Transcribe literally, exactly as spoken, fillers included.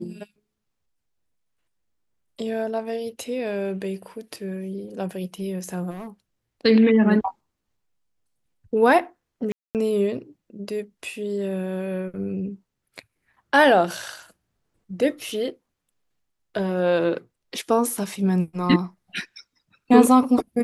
Et euh, la vérité, euh, bah écoute, euh, y- la vérité, euh, ça va. T'as une meilleure année. Ouais, j'en ai une depuis. euh, Alors, depuis, euh, je pense que ça fait maintenant quinze ans qu'on se